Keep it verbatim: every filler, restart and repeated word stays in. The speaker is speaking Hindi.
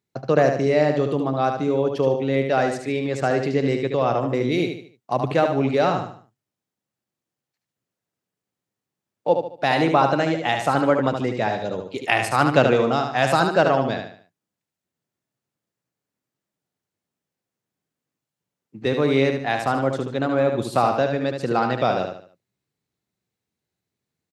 तो रहती है जो तुम मंगाती हो, चॉकलेट आइसक्रीम ये सारी चीजें लेके तो आ रहा हूँ डेली। अब क्या भूल गया? ओ पहली बात ना, ये एहसान वर्ड मत लेके आया करो कि एहसान कर रहे हो ना, एहसान कर रहा हूं मैं। देखो ये एहसान वर्ड सुन के ना मेरा गुस्सा आता है, फिर मैं चिल्लाने पे आ जाता